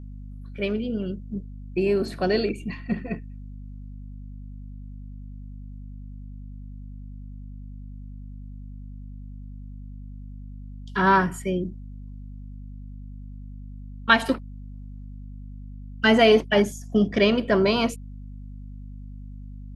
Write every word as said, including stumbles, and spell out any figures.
Creme de ninho. Deus, ficou uma delícia. Ah, sei. Mas tu, mas aí faz com creme também?